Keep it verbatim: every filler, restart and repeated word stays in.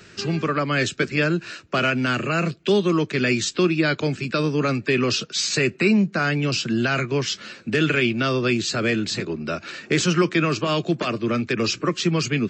Un programa especial para narrar todo lo que la historia ha concitado durante los setenta años largos del reinado de Isabel segunda. Eso es lo que nos va a ocupar durante los próximos minutos.